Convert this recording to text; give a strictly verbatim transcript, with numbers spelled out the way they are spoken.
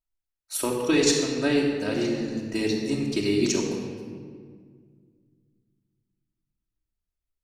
Сотко эч кандай далилдердин кереги жок.